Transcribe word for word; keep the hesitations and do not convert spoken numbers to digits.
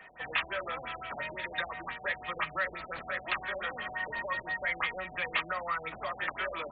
and the killer. I did it out respect for the greatest, respect with killer. The closest thing to M J, you know I ain't talking filler.